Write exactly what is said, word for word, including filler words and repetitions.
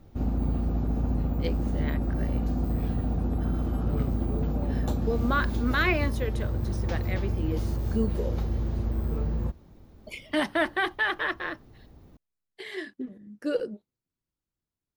Exactly. Um, well, my my answer to just about everything is Google. Goo